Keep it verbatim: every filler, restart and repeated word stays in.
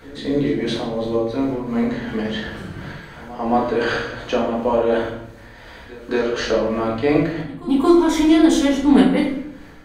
Ինձ ես համոզված եմ, որ մենք մեր համատեղ ճանապարհը դեռ կշարունակենք։ Նիկոլ Փաշինյանը շեշտում է, պետք